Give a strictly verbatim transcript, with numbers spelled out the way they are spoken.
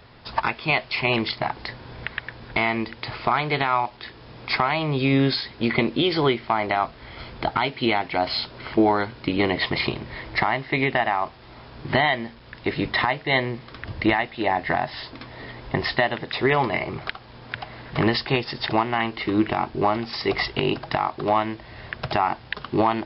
I can't change that. And to find it out, try and use, you can easily find out the I P address for the Unix machine. Try and figure that out. Then, if you type in the I P address instead of its real name, in this case it's one ninety-two dot one sixty-eight dot one dot one